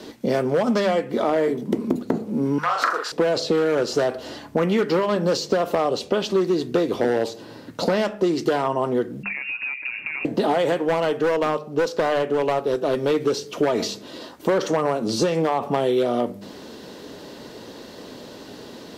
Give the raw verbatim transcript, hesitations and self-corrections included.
And one thing I, I must express here is that when you're drilling this stuff out, especially these big holes, clamp these down on your... I had one I drilled out, this guy I drilled out, I made this twice. First one went zing off my... Uh,